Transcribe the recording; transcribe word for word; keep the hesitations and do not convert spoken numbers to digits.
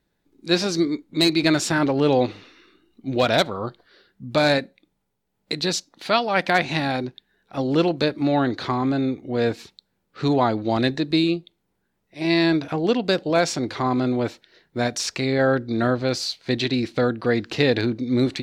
this is maybe going to sound a little whatever, but it just felt like I had a little bit more in common with who I wanted to be and a little bit less in common with that scared, nervous, fidgety third grade kid who moved